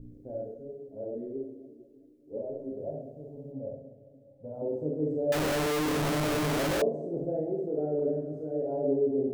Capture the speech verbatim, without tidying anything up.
I leave. Well, I do that. But I would simply say, most of the things that I would have to say, I leave in